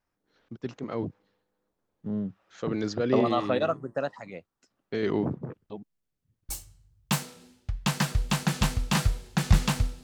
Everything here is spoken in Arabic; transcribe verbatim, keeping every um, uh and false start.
بتلكم قوي. امم فبالنسبه لي طب انا هخيرك بين ثلاث حاجات. ايه قول.